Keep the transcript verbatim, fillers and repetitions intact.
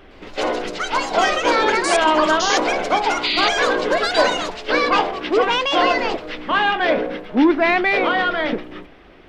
Who's Amy? Who's Amy?